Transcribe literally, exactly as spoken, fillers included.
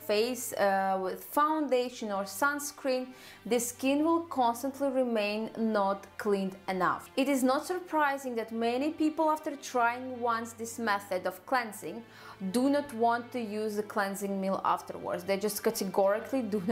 face uh, with foundation or sunscreen, the skin will constantly remain not cleaned enough. It is not surprising that many people, after trying once this method of cleansing, do not want to use the cleansing meal afterwards. They just categorically do not